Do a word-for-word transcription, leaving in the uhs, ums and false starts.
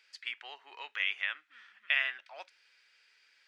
people who obey him, mm-hmm. and all